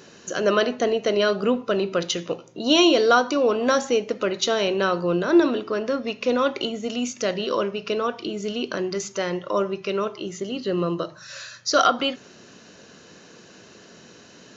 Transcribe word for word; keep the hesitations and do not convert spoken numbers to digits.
அந்த மாதிரி தனித்தனியா குரூப் பண்ணி படிச்சிருப்போம். ஏன் எல்லாத்தையும் ஒண்ணா சேர்த்து படிச்சா என்ன ஆகும்னா நமக்கு வந்து we cannot easily study or we cannot easily understand or we cannot easily remember. So அப்படி